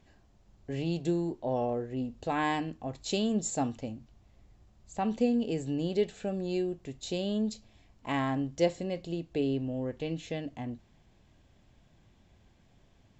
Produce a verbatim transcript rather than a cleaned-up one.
redo or replan or change something. Something is needed from you to change, and definitely pay more attention and